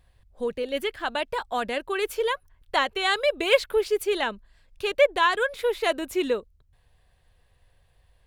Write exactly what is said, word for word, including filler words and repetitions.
হোটেলে যে খাবারটা অর্ডার করেছিলাম তাতে আমি বেশ খুশি ছিলাম। খেতে দারুণ সুস্বাদু ছিল।